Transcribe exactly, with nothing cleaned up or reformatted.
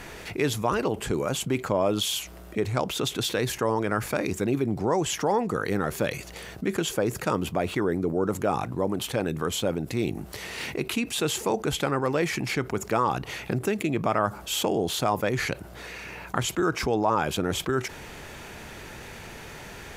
is vital to us because it helps us to stay strong in our faith and even grow stronger in our faith, because faith comes by hearing the Word of God, Romans ten and verse seventeen. It keeps us focused on our relationship with God and thinking about our soul's salvation, our spiritual lives, and our spiritual